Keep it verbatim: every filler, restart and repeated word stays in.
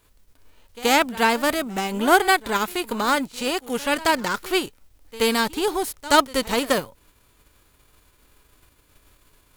Cab ડ્રાઈવરે બેંગ્લોરના ટ્રાફિકમાં જે કુશળતા દાખવી તેનાથી હું સ્તબ્ધ થઈ ગયો.